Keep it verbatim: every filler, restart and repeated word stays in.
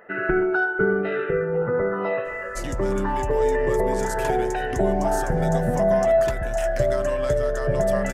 You better me, boy, you must be just kidding. Doing myself, nigga, fuck all the clicking. Ain't got no legs, I got no time to